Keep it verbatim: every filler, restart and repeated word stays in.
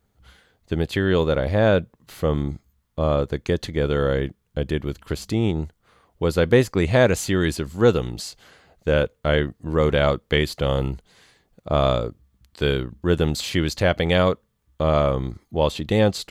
the material that I had from uh, the get-together I, I did with Christine was I basically had a series of rhythms that I wrote out based on uh, the rhythms she was tapping out um, while she danced,